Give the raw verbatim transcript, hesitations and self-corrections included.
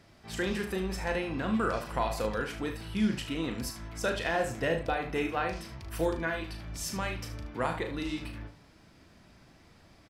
Stranger Things had a number of crossovers with huge games, such as Dead by Daylight, Fortnite, Smite, Rocket League,